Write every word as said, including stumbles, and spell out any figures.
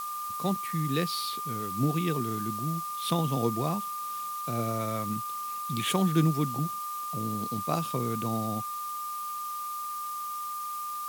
quand tu laisses euh, mourir le, le goût sans en reboire, euh, il change de nouveau de goût. On, on part euh, dans